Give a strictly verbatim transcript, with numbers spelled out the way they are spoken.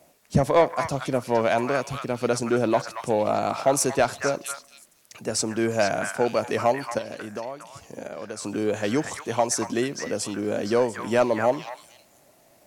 Kjære far, jeg takker deg for Endre, jeg takker deg for det som du har lagt på uh, hans sitt hjerte, det som du har forberedt i han til i dag, uh, og det som du har gjort i hans sitt liv, og det som du uh, gjør gjennom han.